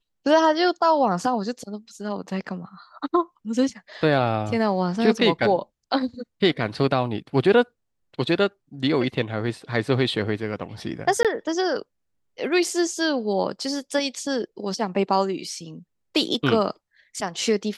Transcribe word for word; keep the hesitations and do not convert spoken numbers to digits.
不是，他就到晚上，我就真的不知道我在干嘛。我就想，对啊，天呐，我晚上要怎就可以感么过？可以感受到你。我觉得，我觉得你有一天还会还是会学会这个东西的。但是但是，瑞士是我就是这一次我想背包旅行第一嗯个想去的地